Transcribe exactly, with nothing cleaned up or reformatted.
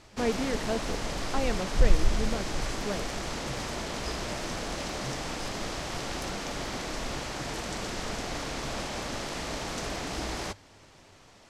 My dear cousin, I am afraid you must explain.